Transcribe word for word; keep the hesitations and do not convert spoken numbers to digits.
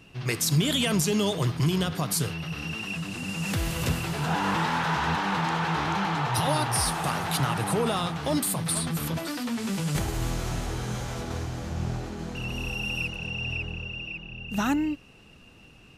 Mit Miriam Sinno und Nina Potze. Powered bei Knabe Cola und Fox. Wann